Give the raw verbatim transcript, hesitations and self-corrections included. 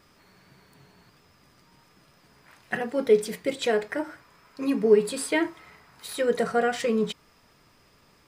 Работайте в перчатках, не бойтесь. Все это хорошенечко